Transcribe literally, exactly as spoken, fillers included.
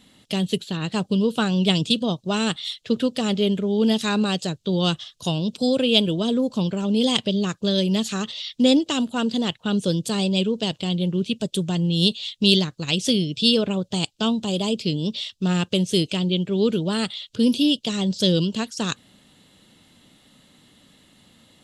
การศึกษาค่ะคุณผู้ฟังอย่างที่บอกว่าทุกๆการเรียนรู้นะคะมาจากตัวของผู้เรียนหรือว่าลูกของเรานี่แหละเป็นหลักเลยนะคะเน้นตามความถนัดความสนใจในรูปแบบการเรียนรู้ที่ปัจจุบันนี้มีหลากหลายสื่อที่เราแตะต้องไปได้ถึงมาเป็นสื่อการเรียนรู้หรือว่าพื้นที่การเสริมทักษะ